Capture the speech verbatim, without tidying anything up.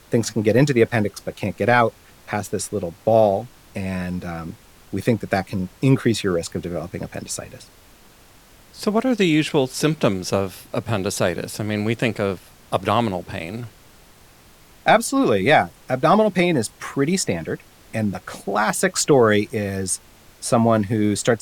things can get into the appendix but can't get out past this little ball. And um, we think that that can increase your risk of developing appendicitis. So what are the usual symptoms of appendicitis? I mean, we think of abdominal pain. Absolutely, yeah. Abdominal pain is pretty standard. And the classic story is someone who starts